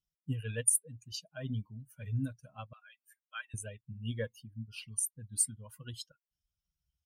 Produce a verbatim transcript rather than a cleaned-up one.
Ihre letztendliche Einigung verhinderte aber einen für beide Seiten negativen Beschluss der Düsseldorfer Richter.